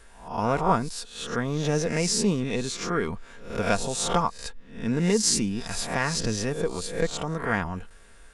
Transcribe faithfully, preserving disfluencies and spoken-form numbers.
All at once, strange as it may seem, it is true, the vessel stopped in the mid-sea as fast as if it was fixed on the ground.